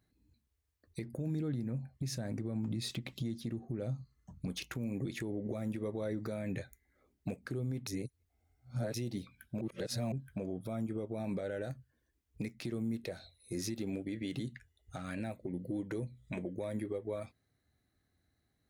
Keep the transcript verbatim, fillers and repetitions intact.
Ekkuumiro lino lisangibwa mu disitulikiti y'e Kiruhura mu kitundu eky'obugwanjuba bwa Uganda mu kilomita eziri mu mu buvanjuba bwa Mbarara ne kilomita eziri mu bibiri ana ku luguudo mu bugwanjuba bwa